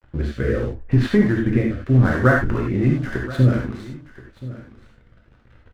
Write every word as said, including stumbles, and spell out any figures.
Miss Vale. His fingers began to fly rapidly in intricate circles.